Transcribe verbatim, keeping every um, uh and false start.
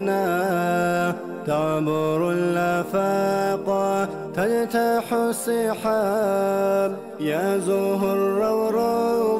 تعبر الآفاق تلتح السحاب يزهو الروض